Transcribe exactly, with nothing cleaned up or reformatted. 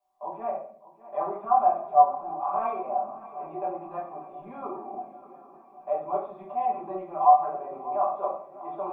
Okay. Every time I have to tell them who I am and get them to connect with you as much as you can, because then you can offer them anything else. So if someone